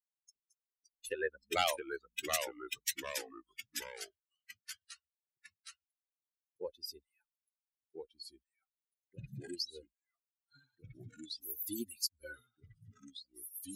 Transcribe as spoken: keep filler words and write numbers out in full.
Killing the blow. Killing the blow. Killing the blow. Killing the blow. What is in here? What is in here? What is the Phoenix bird? Use the